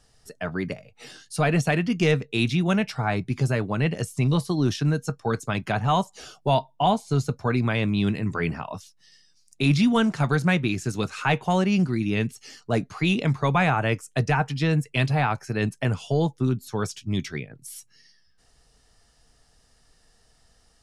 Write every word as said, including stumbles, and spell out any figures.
every day. So I decided to give A G one a try because I wanted a single solution that supports my gut health while also supporting my immune and brain health. A G one covers my bases with high-quality ingredients like pre- and probiotics, adaptogens, antioxidants, and whole food-sourced nutrients.